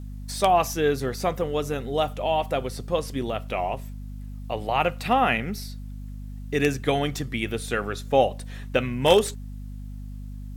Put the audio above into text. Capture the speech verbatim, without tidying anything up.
sauces or something wasn't left off that was supposed to be left off, a lot of times it is going to be the server's fault. The most